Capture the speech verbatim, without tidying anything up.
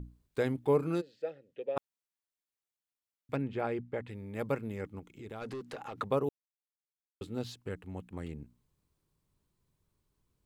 تٔمۍ کوٚر نہٕ زانٛہہ دُبارٕ پننہِ جایہِ پٮ۪ٹھٕ نٮ۪بر نیرنُک اِرادٕ تہٕ اکبر اوس روزنس پٮ۪ٹھ مُطمعیٖن۔